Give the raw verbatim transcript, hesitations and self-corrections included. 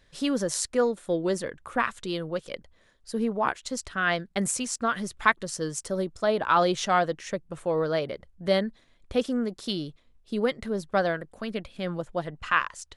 He was a skillful wizard, crafty and wicked, so he watched his time and ceased not his practices till he played Ali Shar the trick before related. Then, taking the key, he went to his brother and acquainted him with what had passed.